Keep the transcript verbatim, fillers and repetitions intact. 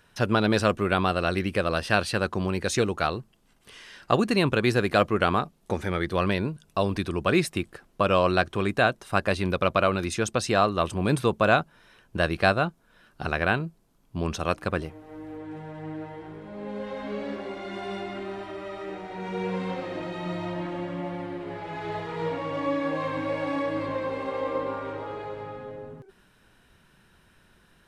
Setmana més al programa de la lírica de la xarxa de comunicació local. Avui teníem previst dedicar el programa, com fem habitualment, a un títol operístic, però l'actualitat fa que hàgim de preparar una edició especial dels Moments d'Òpera dedicada a la gran Montserrat Caballé.